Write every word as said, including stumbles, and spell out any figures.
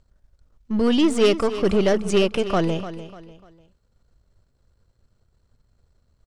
বুলি জীয়েকক সুধিলত জীয়েকে কলে